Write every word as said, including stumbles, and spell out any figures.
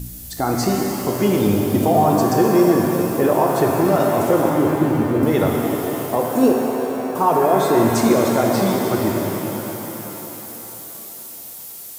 Garanti på bilen i forhold til drivlinjen eller op til et hundrede og femogfirs tusind kilometer. Og ud har du også en ti års garanti på dit